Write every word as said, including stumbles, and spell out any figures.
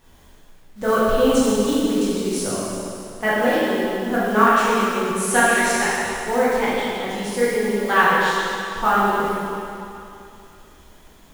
though it pains me deeply to do so, that lately you have not treated me with such respect or attention as you certainly lavished upon me.